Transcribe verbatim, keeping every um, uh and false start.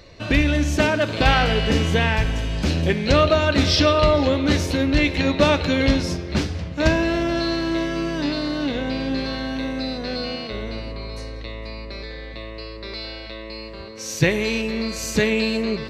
Bill inside a Paladin's act, and nobody sure when Mister Knickerbocker's Sane, sane,